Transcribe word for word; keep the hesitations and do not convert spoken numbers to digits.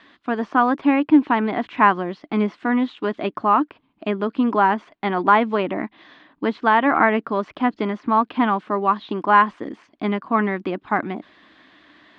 for the solitary confinement of travelers and is furnished with a clock, a looking-glass, and a live waiter, which latter article is kept in a small kennel for washing glasses in a corner of the apartment.